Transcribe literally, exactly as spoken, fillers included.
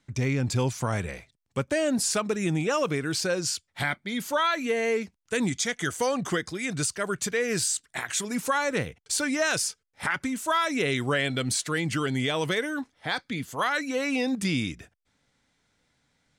day until Friday. But then somebody in the elevator says, Happy Friday! Then you check your phone quickly and discover today is actually Friday. So yes, Happy Friday, random stranger in the elevator. Happy Friday indeed.